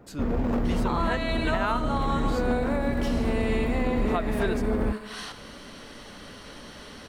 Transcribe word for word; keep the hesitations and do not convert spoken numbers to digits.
Ligesom han er, har vi fællesskab.